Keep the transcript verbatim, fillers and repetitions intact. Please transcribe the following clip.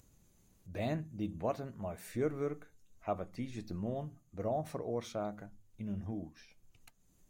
Bern dy't boarten mei fjurwurk hawwe tiisdeitemoarn brân feroarsake yn in hûs.